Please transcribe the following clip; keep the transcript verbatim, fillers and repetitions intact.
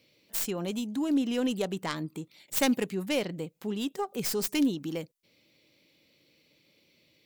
di due milioni di abitanti, sempre più verde, pulito e sostenibile.